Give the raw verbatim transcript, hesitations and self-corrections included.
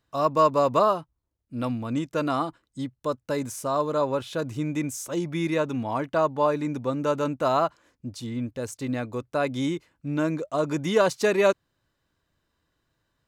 ಅಬಾಬಾಬಾ ನಮ್ ಮನಿತನಾ ಇಪ್ಪತ್ತೈದ್ ಸಾವರ ವರ್ಷದ್ ಹಿಂದಿನ್ ಸೈಬೀರಿಯಾದ್ ಮಾಲ್ಟಾ ಬಾಯ್ಲಿಂದ್ ಬಂದದಂತ ಜೀನ್ ಟೆಸ್ಟಿನ್ಯಾಗ್ ಗೊತ್ತಾಗಿ ನಂಗ್ ಅಗ್ದೀ ಆಶ್ಚರ್ಯ.